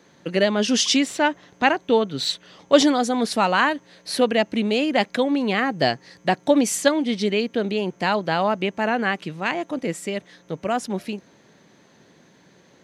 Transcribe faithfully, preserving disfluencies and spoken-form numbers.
Programa Justiça para Todos. Hoje nós vamos falar sobre a primeira caminhada da Comissão de Direito Ambiental da O A B Paraná, que vai acontecer no próximo fim